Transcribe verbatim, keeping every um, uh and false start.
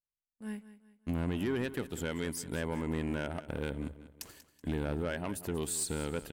Nej. Nej, men djur heter ju ofta så. Jag minns när jag var med min äh, lilla dvärghamster hos äh,